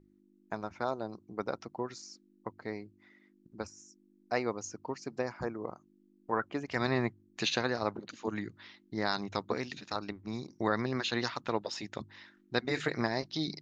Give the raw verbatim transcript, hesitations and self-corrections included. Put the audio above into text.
أنا فعلًا بدأت كورس أوكي، بس أيوه، بس الكورس بداية حلوة، وركّزي كمان إنِّك تشتغلي على portfolio، يعني طبّقي اللي بتتعلميه واعملي مشاريع حتى لو بسيطة، ده بيفرق معاكِ